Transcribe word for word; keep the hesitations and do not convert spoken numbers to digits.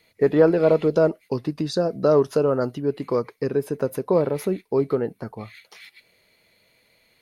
Herrialde garatuetan, otitisa da haurtzaroan antibiotikoak errezetatzeko arrazoi ohikoenetakoa.